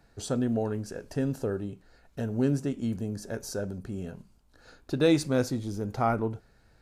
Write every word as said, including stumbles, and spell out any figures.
Sunday mornings at ten thirty and Wednesday evenings at seven p m Today's message is entitled,